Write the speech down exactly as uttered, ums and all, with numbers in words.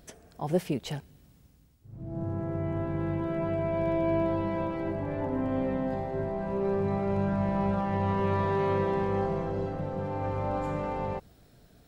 of the future.